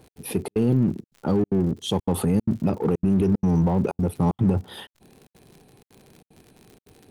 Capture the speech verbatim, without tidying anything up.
فكريا او ثقافيا لا قريبين جدا من بعض، اهدافنا واحده،